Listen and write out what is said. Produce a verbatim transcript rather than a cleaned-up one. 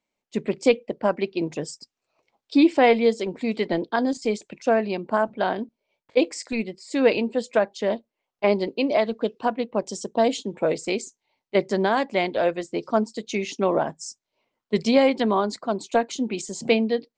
to protect the public interest. Key failures included an unassessed petroleum pipeline, excluded sewer infrastructure, and an inadequate public participation process that denied landowners their constitutional rights. The D A demands construction be suspended